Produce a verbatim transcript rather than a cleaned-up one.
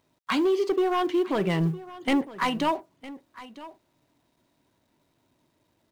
I needed to be around people again. And I don't, and I don't.